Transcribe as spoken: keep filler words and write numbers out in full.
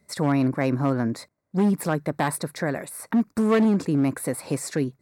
historian Graham Holland, reads like the best of thrillers and brilliantly mixes history,